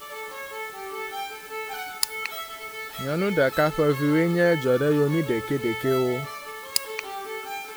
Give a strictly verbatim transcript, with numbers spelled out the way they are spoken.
Nyɔnu ɖeka ƒe viwoe nye dzɔɖeyomi ɖekeɖekewo.